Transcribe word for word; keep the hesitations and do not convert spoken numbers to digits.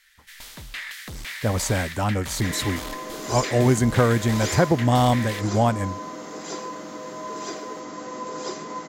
That was sad. Donda seems sweet. Always encouraging. That type of mom that you want. And